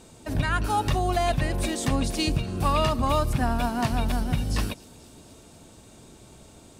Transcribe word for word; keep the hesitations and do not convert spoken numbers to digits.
Na kopule, by w przyszłości owoc dać.